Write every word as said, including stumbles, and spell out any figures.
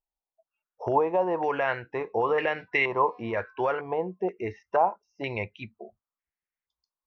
Juega de volante o delantero y actualmente está sin equipo.